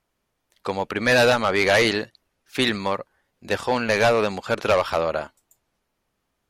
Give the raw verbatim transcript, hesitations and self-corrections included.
Como primera dama Abigail, Fillmore dejó un legado de mujer trabajadora.